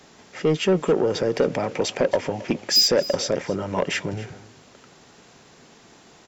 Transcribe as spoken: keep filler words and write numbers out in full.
Facial groups were selected by prospects of a week set aside for the acknowledgement.